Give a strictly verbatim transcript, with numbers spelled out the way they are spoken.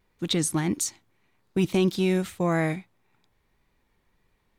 which is Lent. We thank you for